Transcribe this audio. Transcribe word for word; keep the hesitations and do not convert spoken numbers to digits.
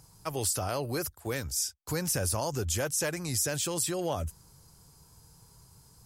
Travel style with Quince. Quince has all the jet-setting essentials you'll want.